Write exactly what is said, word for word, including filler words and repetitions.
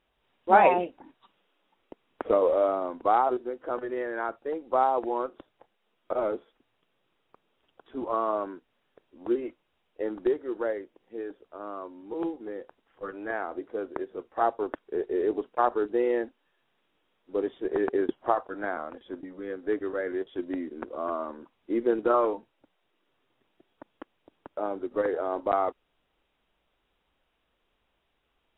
Right. So um, Bob has been coming in, and I think Bob wants us to um, reinvigorate his um, movement for now, because it's a proper. It, it was proper then, but it, should, it is proper now, and it should be reinvigorated. It should be, um, even though um, the great um, Bob